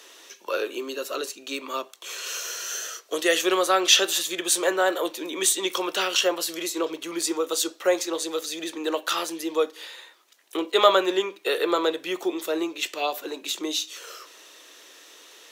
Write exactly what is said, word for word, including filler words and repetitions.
weil ihr mir das alles gegeben habt. Und ja, ich würde mal sagen, schaut euch das Video bis zum Ende ein und ihr müsst in die Kommentare schreiben, was für Videos ihr noch mit Juni sehen wollt, was für Pranks ihr noch sehen wollt, was für Videos mit ihr noch Kasim sehen wollt. Und immer meine Link, äh, immer meine Bio gucken, verlinke ich ein paar, verlinke ich mich.